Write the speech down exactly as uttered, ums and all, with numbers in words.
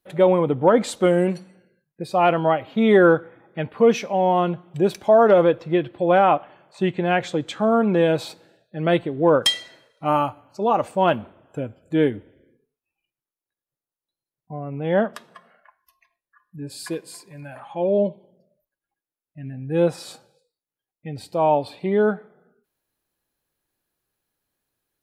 to go in with a brake spoon, this item right here, and push on this part of it to get it to pull out so you can actually turn this and make it work. Uh, it's a lot of fun to do. On there, this sits in that hole, and then this installs here.